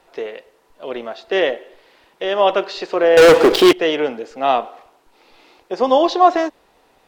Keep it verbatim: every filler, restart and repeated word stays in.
ておりまして、えー、まあ私それよく聞いているんですが、その大島先